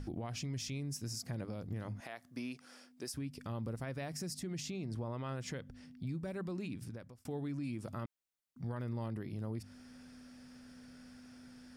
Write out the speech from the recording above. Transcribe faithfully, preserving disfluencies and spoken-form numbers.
washing machines, this is kind of a, you know, hack B this week. Um, but if I have access to machines while I'm on a trip, you better believe that before we leave, I'm running laundry. You know, we've